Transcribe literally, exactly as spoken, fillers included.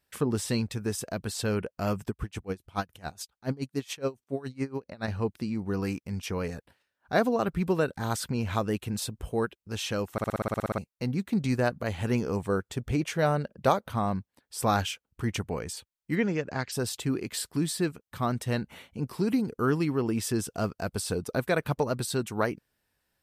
for listening to this episode of the Preacher Boys podcast. I make this show for you, and I hope that you really enjoy it. I have a lot of people that ask me how they can support the show, and you can do that by heading over to patreon.com slash preacherboys. You're going to get access to exclusive content, including early releases of episodes. I've got a couple episodes right